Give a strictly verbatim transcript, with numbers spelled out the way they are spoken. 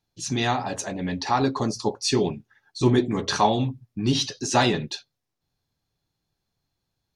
nichts mehr als eine mentale Konstruktion, somit nur Traum, nicht seiend.